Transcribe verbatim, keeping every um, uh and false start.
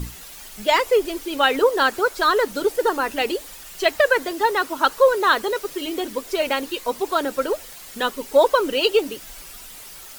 Gas agency వాళ్ళు నాతో చాలా దురుసుగా మాట్లాడి, చట్టబద్ధంగా నాకు హక్కు ఉన్న అదనపు సిలిండర్ బుక్ చేయడానికి ఒప్పుకోనప్పుడు నాకు కోపం రేగింది.